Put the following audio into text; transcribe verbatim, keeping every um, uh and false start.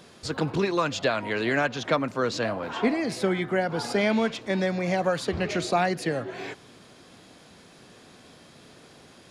It's a complete lunch down here. You're not just coming for a sandwich. It is. So you grab a sandwich, and then we have our signature sides here.